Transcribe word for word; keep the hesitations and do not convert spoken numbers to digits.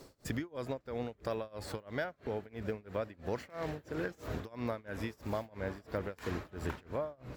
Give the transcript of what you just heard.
Sibiu, azi noaptea am noptat la sora mea, au venit de undeva din Borșa, am înțeles. Doamna mi-a zis, mama mi-a zis că ar vrea să lucreze ceva,